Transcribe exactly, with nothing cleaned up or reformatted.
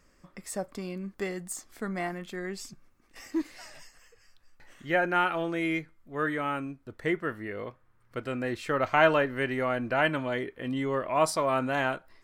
accepting bids for managers. Yeah, not only were you on the pay-per-view, but then they showed a highlight video on Dynamite, and you were also on that.